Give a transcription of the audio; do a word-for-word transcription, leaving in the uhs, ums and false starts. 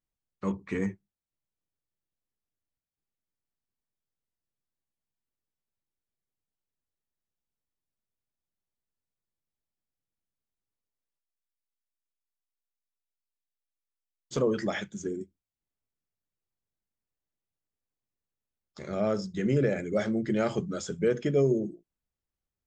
اوكي. اسرة ويطلع حته زي دي. اه جميله، يعني الواحد ممكن ياخد ناس البيت كده